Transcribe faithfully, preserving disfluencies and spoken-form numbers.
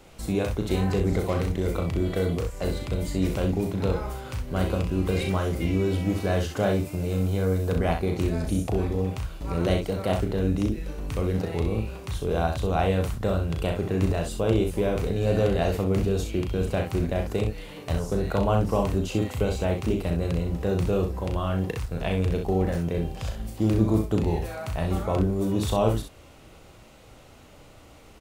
So you have to change the bit according to your computer. But as you can see, if I go to the my computer's my U S B flash drive, name here in the bracket is D colon, like a capital D, forget the colon. So yeah, so I have done capital D. That's why if you have any other alphabet, just replace that with that thing and open the command prompt with shift press right click and then enter the command, I mean the code, and then you will be good to go and your problem will be solved.